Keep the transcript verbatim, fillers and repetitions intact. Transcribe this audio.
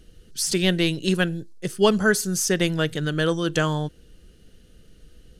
standing, even if one person's sitting like in the middle of the dome,